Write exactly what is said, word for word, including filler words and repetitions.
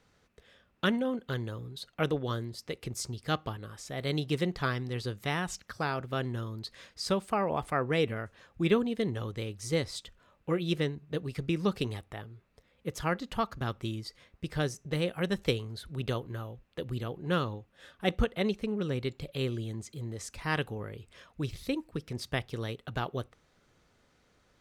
Unknown unknowns are the ones that can sneak up on us. At any given time, there's a vast cloud of unknowns so far off our radar we don't even know they exist, or even that we could be looking at them. It's hard to talk about these because they are the things we don't know that we don't know. I'd put anything related to aliens in this category. We think we can speculate about what